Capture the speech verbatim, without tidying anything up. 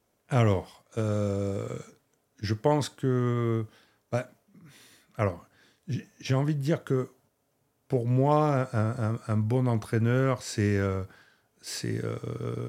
Alors, euh, je pense que... Bah, alors, j'ai, j'ai envie de dire que pour moi, un, un, un bon entraîneur, c'est, euh, c'est, euh,